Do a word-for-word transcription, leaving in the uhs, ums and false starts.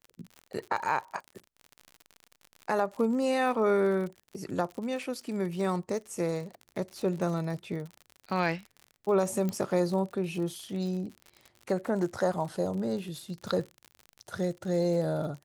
À, à- à la première, euh, la première chose qui me vient en tête, c'est être seule dans la nature. Ouais. Pour la simple raison que je suis quelqu'un de très renfermé, je suis très, très, très, euh,